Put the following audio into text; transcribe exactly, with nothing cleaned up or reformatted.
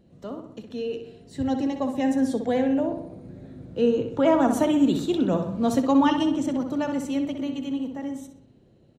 Es que si uno tiene confianza en su pueblo, eh, puede avanzar y dirigirlo. No sé cómo alguien que se postula a presidente cree que tiene que estar en